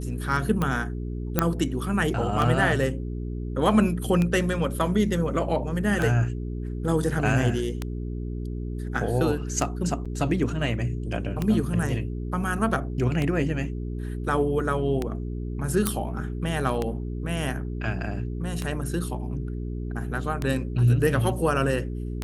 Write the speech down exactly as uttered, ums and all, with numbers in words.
สินค้าขึ้นมา เราติดอยู่ข้างในออ่อกมาไม่ได้าเลย แต่ว่ามันคนเต็มไปหมดซอมบี้เต็มไปหมดเราออกมาไม่ได้เลอ่ายเราจะทำอ่ยังไงดีาอ่ะโอ้คือซอคือซอซอมบี้อยู่ข้างในไหมเดี๋ยวเดี๋ยวซอมบี้ต้องอยู่ข้างใน ไอ้นี่เลยประมาณว่าแบบอยู่ข้างในด้วยใช่ไหมเราเราแบบมาซื้อของอ่ะ แม่เราแม่อ่าอ่าแม่ใช้มาซื้อของ อ่ะแล้วก็เดินอือฮึเดินอืกับอครฮึอบครัวเราเลย